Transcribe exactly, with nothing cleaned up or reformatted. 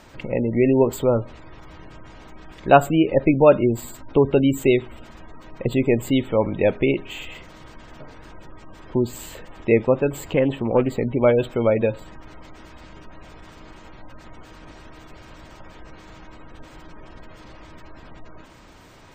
and it really works well. Lastly, EpicBot is totally safe, as you can see from their page, whose they've gotten scans from all these antivirus providers.